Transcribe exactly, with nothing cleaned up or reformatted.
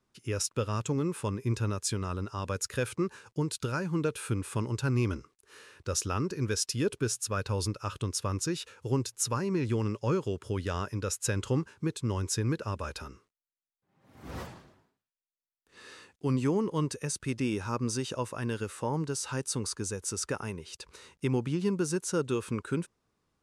Erstberatungen von internationalen Arbeitskräften und dreihundertfünf von Unternehmen. Das Land investiert bis zweitausendachtundzwanzig rund zwei Millionen Euro pro Jahr in das Zentrum mit neunzehn Mitarbeitern. Union und S P D haben sich auf eine Reform des Heizungsgesetzes geeinigt. Immobilienbesitzer dürfen künftig